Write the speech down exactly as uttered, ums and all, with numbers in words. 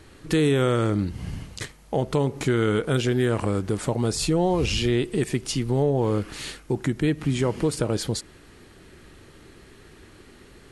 Et, euh, en tant qu'ingénieur de formation, j'ai effectivement euh, occupé plusieurs postes à responsabilité.